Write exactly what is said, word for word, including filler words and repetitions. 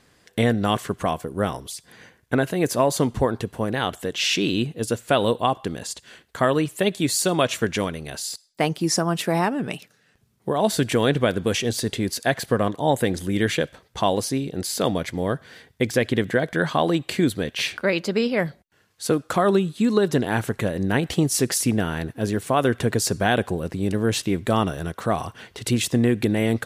and not-for-profit realms. And I think it's also important to point out that she is a fellow optimist. Carly, thank you so much for joining us. Thank you so much for having me. We're also joined by the Bush Institute's expert on all things leadership, policy, and so much more, Executive Director Holly Kuzmich. Great to be here. So, Carly, you lived in Africa in nineteen sixty-nine as your father took a sabbatical at the University of Ghana in Accra to teach the new Ghanaian